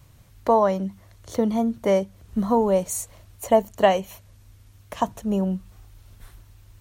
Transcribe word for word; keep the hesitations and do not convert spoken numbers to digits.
boen, llwynhendy, mhowys, trefdraeth, cadmiwm.